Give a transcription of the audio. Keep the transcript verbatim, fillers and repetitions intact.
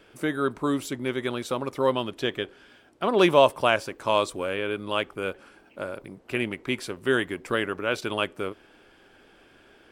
Figure improved significantly, so I'm going to throw him on the ticket. I'm going to leave off Classic Causeway. I didn't like the uh, – I mean, Kenny McPeak's a very good trader, but I just didn't like the